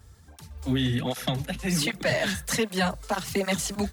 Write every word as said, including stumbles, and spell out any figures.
Oui, enfin. Super, très bien, parfait, merci beaucoup.